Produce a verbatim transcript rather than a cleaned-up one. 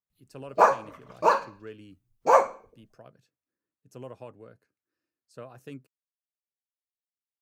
it's a lot of pain, if you like, to really be private. It's a lot of hard work. So I think